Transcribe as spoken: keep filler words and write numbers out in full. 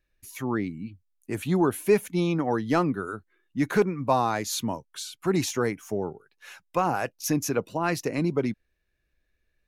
three, if you were fifteen or younger, you couldn't buy smokes. Pretty straightforward. But since it applies to anybody